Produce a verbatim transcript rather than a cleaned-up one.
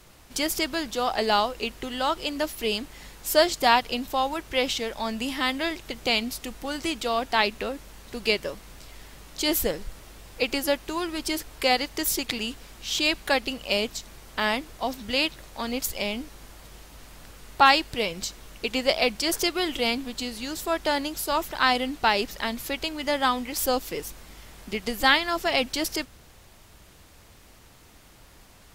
adjustable jaw allow it to lock in the frame such that in forward pressure on the handle tends to pull the jaw tighter together. Chisel. It is a tool which is characteristically shaped cutting edge and of blade on its end. Pipe wrench. It is an adjustable wrench which is used for turning soft iron pipes and fitting with a rounded surface. The design of an adjustable